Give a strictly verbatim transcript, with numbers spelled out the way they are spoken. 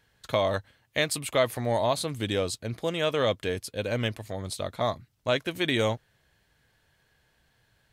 car, and subscribe for more awesome videos and plenty other updates at M A Performance dot com. Like the video,